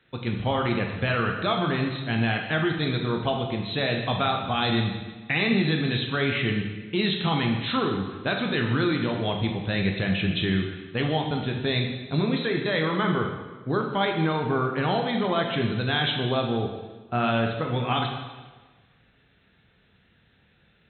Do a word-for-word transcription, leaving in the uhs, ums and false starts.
Republican Party that's better at governance, and that everything that the Republicans said about Biden and his administration is coming true. That's what they really don't want people paying attention to. They want them to think, and when we say they, remember, we're fighting over, in all these elections at the national level, uh, well, obviously,